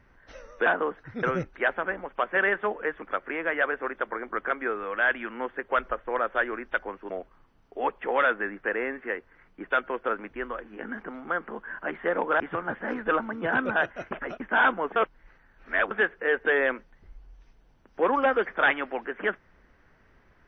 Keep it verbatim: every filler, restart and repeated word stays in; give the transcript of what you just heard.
Pero ya sabemos, para hacer eso es ultra friega. Ya ves ahorita, por ejemplo, el cambio de horario, no sé cuántas horas hay ahorita con sus ocho horas de diferencia, y, y están todos transmitiendo, y en este momento hay cero grados, y son las seis de la mañana, y ahí estamos. Entonces, este, por un lado extraño, porque si es